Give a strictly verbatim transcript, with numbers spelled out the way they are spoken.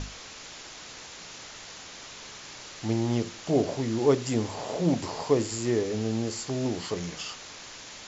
мне похую один худ хозяина не слушаешь